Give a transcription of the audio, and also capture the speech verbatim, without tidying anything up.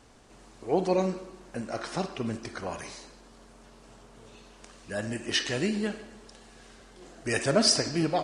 عذرا أن أكثرت من تكراره، لأن الإشكالية بيتمسك به بعض